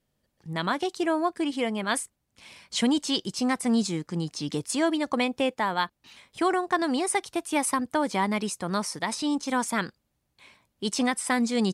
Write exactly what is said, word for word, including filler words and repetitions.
生激論を繰り広げます。初日いちがつにじゅうくにち月曜日のコメンテーターは評論家の宮崎哲也さんとジャーナリストの須田慎一郎さん。いちがつさんじゅうに